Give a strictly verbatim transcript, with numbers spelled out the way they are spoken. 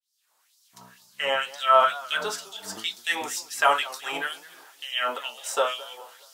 and uh, that just helps keep things sounding cleaner, and also